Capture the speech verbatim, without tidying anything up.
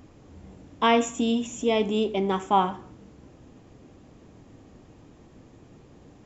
I C C I D and NAFA